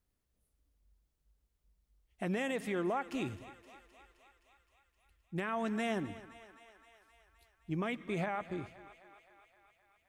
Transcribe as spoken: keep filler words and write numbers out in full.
And then if you're lucky, now and then, you might be happy